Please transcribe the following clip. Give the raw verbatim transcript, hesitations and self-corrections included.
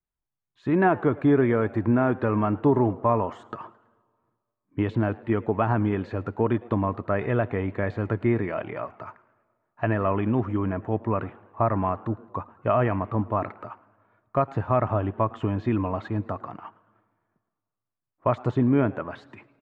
Sinäkö kirjoitit näytelmän Turun palosta? Mies näytti joko vähämieliseltä kodittomalta tai eläkeikäiseltä kirjailijalta. Hänellä oli nuhjuinen poplari, harmaa tukka ja ajamaton parta. Katse harhaili paksujen silmälasien takana. Vastasin myöntävästi.